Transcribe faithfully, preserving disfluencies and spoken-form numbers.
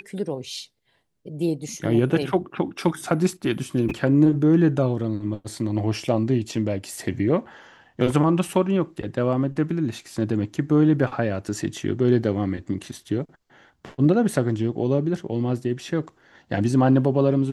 dökülür o iş diye Ya ya da düşünmekteyim. çok çok çok sadist diye düşünelim. Kendine böyle davranılmasından hoşlandığı için belki seviyor. E o zaman da sorun yok diye devam edebilir ilişkisine. Demek ki böyle bir hayatı seçiyor. Böyle devam etmek istiyor. Bunda da bir sakınca yok. Olabilir. Olmaz diye bir şey yok. Yani bizim anne babalarımız